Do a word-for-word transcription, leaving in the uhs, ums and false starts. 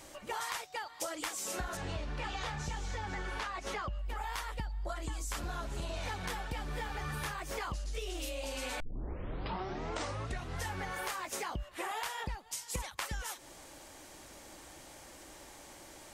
Go ahead, go. What are you smoking? Go, go, go, go, let the sideshow. Go, go, what are you smoking? Go, go, go, go, let the sideshow. Yeah. Go, go, let the sideshow.